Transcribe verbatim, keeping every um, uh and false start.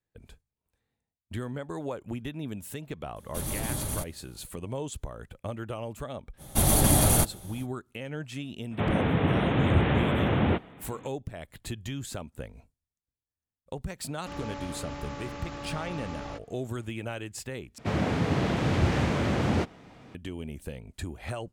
Do you remember what we didn't even think about? Our gas prices, for the most part, under Donald Trump. Because we were energy independent. Now we are waiting for OPEC to do something. OPEC's not going to do something. They've picked China now over the United States to do anything to help